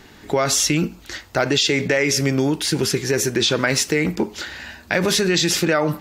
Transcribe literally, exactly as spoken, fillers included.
ficou assim, tá? Deixei dez minutos, se você quiser você deixa mais tempo. Aí você deixa esfriar um